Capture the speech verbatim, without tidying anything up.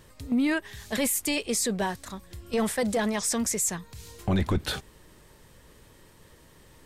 mieux rester et se battre. Et en fait, Dernière Song, c'est ça. On écoute.